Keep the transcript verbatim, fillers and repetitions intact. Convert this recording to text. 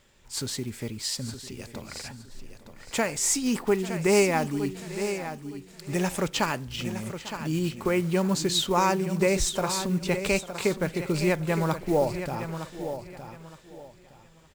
Se si riferisse Mattia Torre. Cioè sì, quell'idea di, di, della frociaggine, di quegli omosessuali di destra assunti a checche perché così abbiamo la quota.